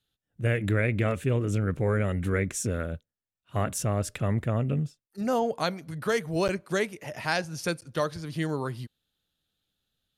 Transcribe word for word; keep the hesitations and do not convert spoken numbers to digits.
That Greg Gutfield doesn't report on Drake's uh, hot sauce cum condoms? No, I mean, Greg would. Greg has the sense, dark sense of humor where he